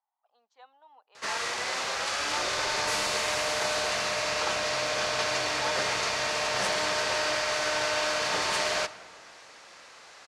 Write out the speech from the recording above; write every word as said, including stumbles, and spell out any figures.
Nkyem no mu